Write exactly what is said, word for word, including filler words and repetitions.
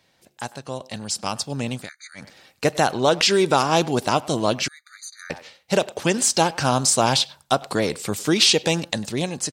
ethical, and responsible manufacturing. Get that luxury vibe without the luxury price tag. Hit up quince.com slash upgrade for free shipping and three sixty